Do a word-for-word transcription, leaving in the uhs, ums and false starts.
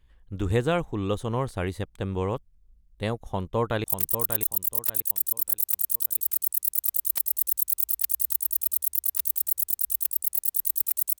দুহেজাৰ ষোল্ল চনৰ চাৰি ছেপ্টেম্বৰত তেওঁক সন্তৰ তালিকাত